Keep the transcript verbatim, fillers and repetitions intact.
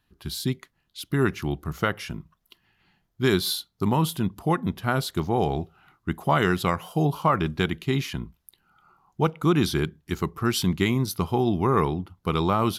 to seek spiritual perfection. This, the most important task of all, requires our wholehearted dedication. What good is it if a person gains the whole world but allows